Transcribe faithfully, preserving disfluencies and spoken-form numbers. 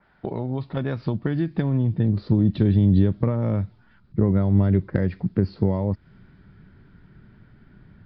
Pô, eu gostaria super de ter um Nintendo Switch hoje em dia pra jogar um Mario Kart com o pessoal.